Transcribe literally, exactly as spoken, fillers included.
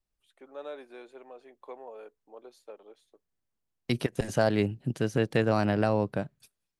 Es que una nariz debe ser más incómodo de molestar el resto. Y que te salen, entonces te van a la boca.